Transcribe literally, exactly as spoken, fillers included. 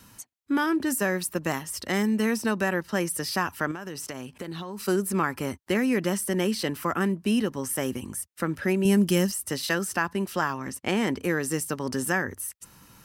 Mom deserves the best, and there's no better place to shop for Mother's Day than Whole Foods Market. They're your destination for unbeatable savings, from premium gifts to show-stopping flowers and irresistible desserts.